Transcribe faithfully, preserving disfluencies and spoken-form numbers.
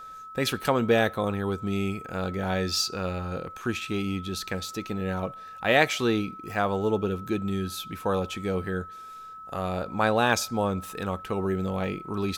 thanks for coming back on here with me, uh, guys. Uh, appreciate you just kind of sticking it out. I actually have a little bit of good news before I let you go here. Uh, my last month in October, even though I released